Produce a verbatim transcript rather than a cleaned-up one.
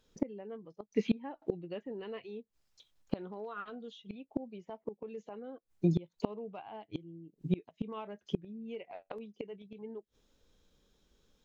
اللي أنا انبسطت فيها وبالذات إن أنا إيه، كان هو عنده شريكه بيسافروا كل سنة يختاروا بقى ال بيبقى في معرض كبير أوي كده بييجي منّه